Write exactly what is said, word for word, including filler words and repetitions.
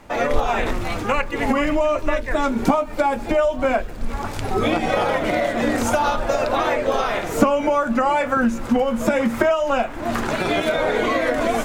We won't let them pump that bill bit. We are here to stop the pipeline. So more drivers won't say fill it. We are here to